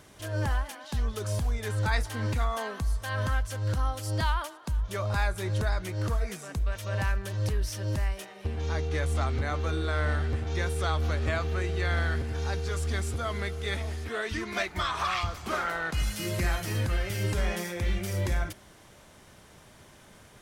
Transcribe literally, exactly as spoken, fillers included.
You look sweet as ice cream cones. My heart's a cold stone. Your eyes, they drive me crazy. But, but, but I'm Medusa, baby. I guess I'll never learn. Guess I'll forever yearn. I just can't stomach it. Girl, you make my heart burn. You got me crazy.